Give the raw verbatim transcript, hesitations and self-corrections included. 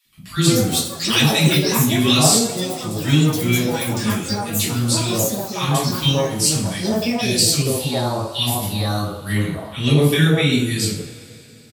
Prisoners, I think it can give us a real good idea in terms of how to cope with something that is so far off of our radar. And logotherapy is a